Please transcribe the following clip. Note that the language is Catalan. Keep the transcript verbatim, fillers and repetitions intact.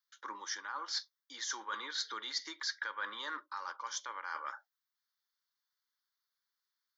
promocionals i souvenirs turístics que venien a la Costa Brava.